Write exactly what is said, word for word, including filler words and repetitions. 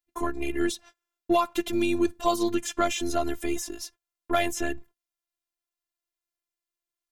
coordinators walked up to me with puzzled expressions on their faces. Ryan said,